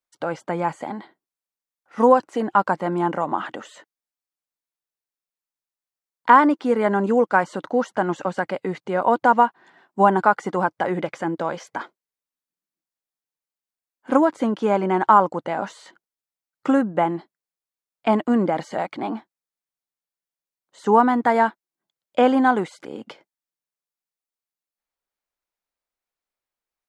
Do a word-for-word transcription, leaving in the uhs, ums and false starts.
toista jäsen. Ruotsin Akatemian romahdus. Äänikirjan on julkaissut kustannusosakeyhtiö Otava vuonna kaksituhattayhdeksäntoista. Ruotsinkielinen alkuteos. Klubben, en undersökning. Suomentaja Elina Lustig.